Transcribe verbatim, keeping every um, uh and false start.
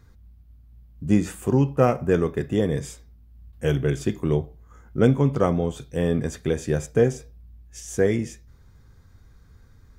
Disfruta de lo que tienes. El versículo lo encontramos en Eclesiastés seis,